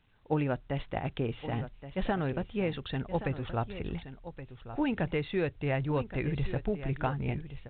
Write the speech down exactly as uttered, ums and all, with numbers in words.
olivat tästä äkeissään ja sanoivat Jeesuksen opetuslapsille, kuinka te syötte ja juotte yhdessä publikaanien